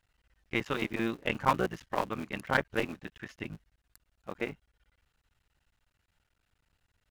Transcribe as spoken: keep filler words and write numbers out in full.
Okay, so if you encounter this problem, you can try playing with the twisting. Okay.